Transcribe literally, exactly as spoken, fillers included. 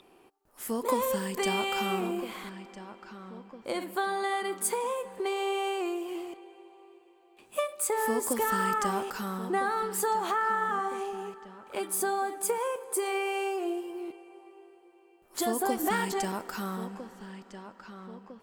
Vocalfy dot com. If I let it take me into Vocalfy dot com. Now I'm so high, it's so addicting. Just Vocalfy dot com. Like